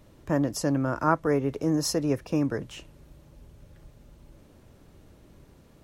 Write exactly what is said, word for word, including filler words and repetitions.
Independent cinema operated in the city of Cambridge.